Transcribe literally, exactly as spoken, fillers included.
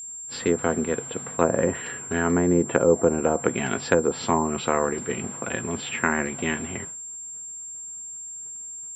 see if I can get it to play. Now I may need to open it up again. It says a song is already being played. Let's try it again here.